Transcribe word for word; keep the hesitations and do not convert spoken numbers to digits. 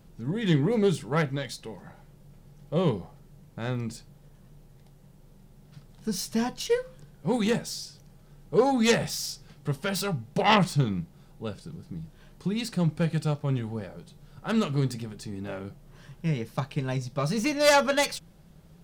The reading room is right next door. Oh, and... The statue? Oh, yes. Oh, yes. Professor Barton left it with me. Please come pick it up on your way out. I'm not going to give it to you now. Yeah, you fucking lazy buzz. It's in the other next...